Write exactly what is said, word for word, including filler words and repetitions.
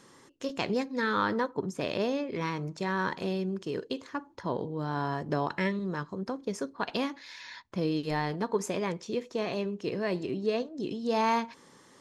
Cái cảm giác no nó cũng sẽ làm cho em kiểu ít hấp thụ ờ, đồ ăn mà không tốt cho sức khỏe á. Thì ờ, nó cũng sẽ làm giúp cho em kiểu là giữ dáng giữ da.